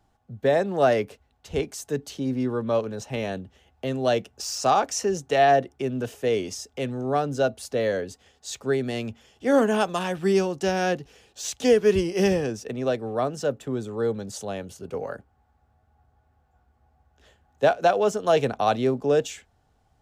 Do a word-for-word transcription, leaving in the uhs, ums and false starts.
Ben, like, takes the T V remote in his hand and, like, socks his dad in the face and runs upstairs screaming, "You're not my real dad, Skibbity is!" And he, like, runs up to his room and slams the door. That, that wasn't, like, an audio glitch.